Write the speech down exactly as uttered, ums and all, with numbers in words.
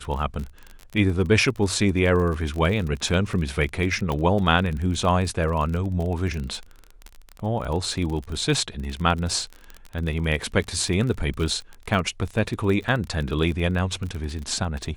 will happen. Either the bishop will see the error of his way and return from his vacation a well man in whose eyes there are no more visions, or else he will persist in his madness, and then he may expect to see in the papers, couched pathetically and tenderly, the announcement of his insanity.